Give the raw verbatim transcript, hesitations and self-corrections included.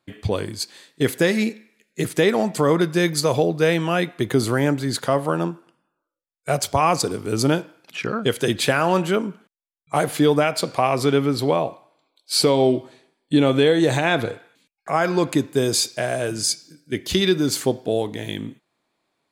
plays. If they if they don't throw to Diggs the whole day, Mike, because Ramsey's covering them, that's positive, isn't it? Sure. If they challenge him, I feel that's a positive as well. So, you know, there you have it. I look at this as the key to this football game